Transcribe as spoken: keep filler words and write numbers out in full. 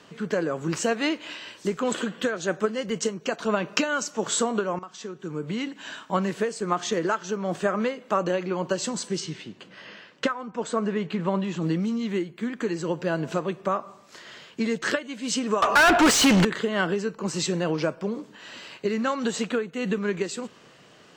Tout à l'heure, vous le savez, les constructeurs japonais détiennent quatre-vingt-quinze pour cent de leur marché automobile. En effet, ce marché est largement fermé par des réglementations spécifiques. quarante pour cent des véhicules vendus sont des mini-véhicules que les Européens ne fabriquent pas. Il est très difficile, voire impossible, de créer un réseau de concessionnaires au Japon et les normes de sécurité et d'homologation